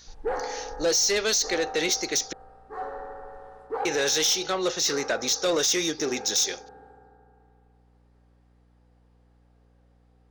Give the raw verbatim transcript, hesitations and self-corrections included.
Les seves característiques principals, així com la facilitat d'instal·lació i utilització.